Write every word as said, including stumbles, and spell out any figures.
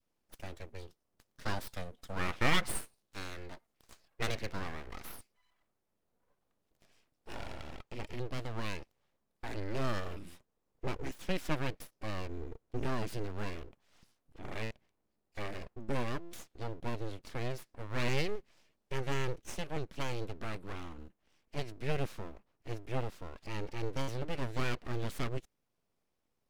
It's going to be close to twelve hertz, and many people are on this. Uh, and by the way, I love, well, my three favorite um, noise in the world, alright? Uh, birds, little birds in the trees, rain, and then children play in the background. It's beautiful. It's beautiful. And, and there's a little bit of that on your side, which